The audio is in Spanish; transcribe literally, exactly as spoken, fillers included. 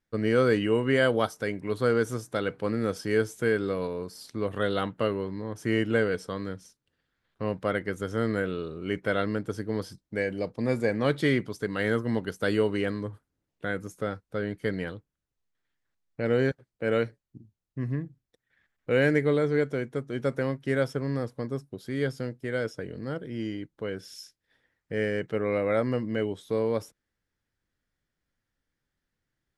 Sonido de lluvia o hasta incluso hay veces hasta le ponen así este los, los relámpagos, ¿no? Así levesones. Como para que estés en el, literalmente así como si de- lo pones de noche y pues te imaginas como que está lloviendo. La neta está, está bien genial. Pero, oye, pero, oye, ujú. Pero oye, Nicolás, fíjate, ahorita, ahorita tengo que ir a hacer unas cuantas cosillas, tengo que ir a desayunar y pues, eh, pero la verdad me, me gustó